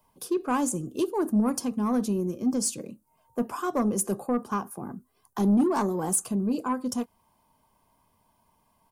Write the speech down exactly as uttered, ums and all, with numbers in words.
keep rising, even with more technology in the industry. The problem is the core platform. A new L O S can re-architect